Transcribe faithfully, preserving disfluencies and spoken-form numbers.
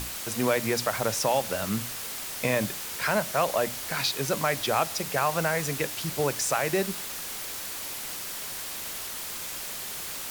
with new ideas for how to solve them, and kind of felt like, gosh, isn't my job to galvanize and get people excited?